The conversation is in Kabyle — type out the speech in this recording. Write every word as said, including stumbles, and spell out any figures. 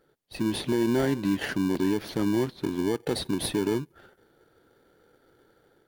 Timeslayna i d-yekcem Meẓyan ɣef tamurt d waṭas n usirem.